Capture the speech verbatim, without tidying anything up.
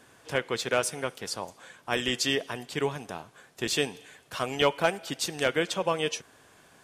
할 것이라 생각해서 알리지 않기로 한다. 대신 강력한 기침약을 처방해 주